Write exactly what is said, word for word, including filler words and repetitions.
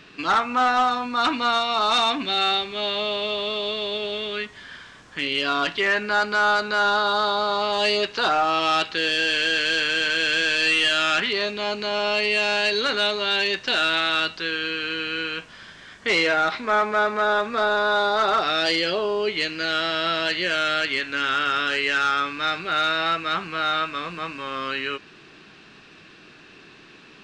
Mama, mama, mama, ya ke na na na etate, ya ye na na ya la la la etate, ya mama mama yo ye na ya ye na ya mama mama mama yo.